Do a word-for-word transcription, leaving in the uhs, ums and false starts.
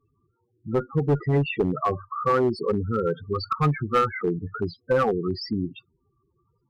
The publication of "Cries Unheard" was controversial because Bell received